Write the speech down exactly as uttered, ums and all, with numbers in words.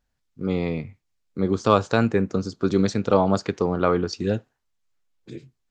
me, me gusta bastante, entonces pues yo me centraba más que todo en la velocidad.